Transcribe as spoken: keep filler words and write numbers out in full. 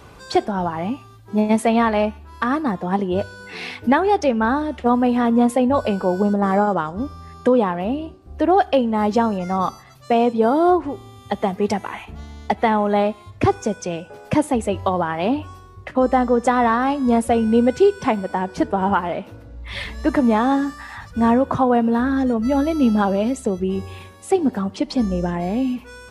ဖြစ်သွားပါတယ်ညံစိန်ကလည်းအားနာသွားလျက်နောက်ရက်တွေမှာဒေါ်မိတ်ဟာညံစိန်တို့အိမ်ကိုဝင်မလာတော့ပါဘူးတို့ရတယ်သူတို့အိမ်နာရောက်ရင်တော့ပဲပြောဟုအတန်ပေးတတ်ပါတယ်အတန်ကိုလည်းခက်ကြဲကြဲခက်စိတ်စိတ်អော်ပါတယ်ထိုတန်ကိုကြားတိုင်းညံစိန်နေမထိထိုင်မသာဖြစ်သွားပါတယ်သူခမညာငါတို့ခေါ်ဝဲမလားလို့မျှော်လင့်နေမှာပဲဆိုပြီးစိတ်မကောင်းဖြစ်ဖြစ်နေပါတယ်